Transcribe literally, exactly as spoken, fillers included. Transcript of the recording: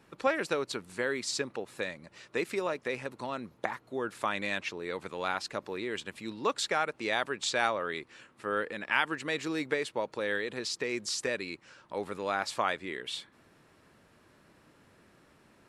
The players, though, it's a very simple thing. They feel like they have gone backward financially over the last couple of years. And if you look, Scott, at the average salary for an average Major League Baseball player, it has stayed steady over the last five years.